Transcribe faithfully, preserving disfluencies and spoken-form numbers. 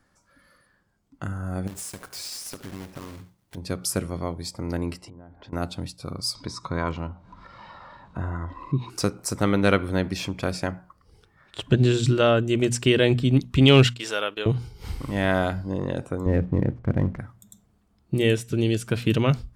A więc jak ktoś sobie mnie tam będzie obserwował gdzieś tam na LinkedInach czy na czymś, to sobie skojarzę, co, co tam będę robił w najbliższym czasie. Czy będziesz dla niemieckiej ręki pieniążki zarabiał? Nie, nie, nie, to nie jest niemiecka ręka. Nie jest to niemiecka firma?